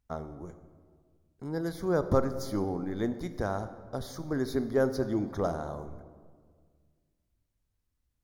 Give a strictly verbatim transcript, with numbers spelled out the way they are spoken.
sangue. Nelle sue apparizioni l'entità assume le sembianze di un clown.